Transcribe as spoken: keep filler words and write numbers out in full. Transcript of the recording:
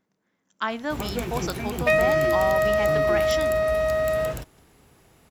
Either we impose a total ban or we have the correction.